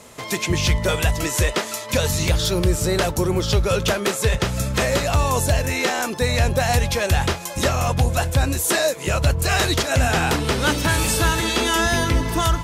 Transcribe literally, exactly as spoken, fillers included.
Dikmişik dövlətimizi, göz yaşımız ilə qurmuşuq ölkəmizi. Hey Azəriyəm deyəndə ərik elə, ya bu vətəni sev ya da tərk elə. Vətən sənin